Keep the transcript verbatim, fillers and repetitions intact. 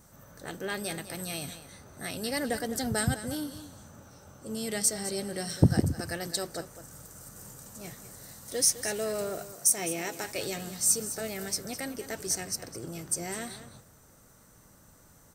Pelan-pelan ya nekannya ya. Nah ini kan udah kenceng banget nih. Ini udah seharian udah nggak bakalan copot. Ya. Terus kalau saya pakai yang simple ya, maksudnya kan kita bisa seperti ini aja.